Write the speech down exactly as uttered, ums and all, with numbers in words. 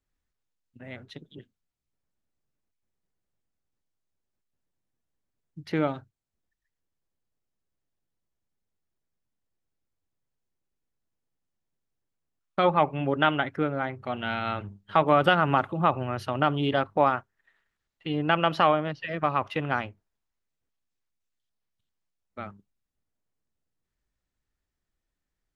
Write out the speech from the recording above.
Đây em check chưa. Không, học một năm đại cương rồi anh, còn à, học ở răng hàm mặt cũng học sáu năm như y đa khoa, thì 5 năm năm sau em sẽ vào học chuyên ngành. Vâng.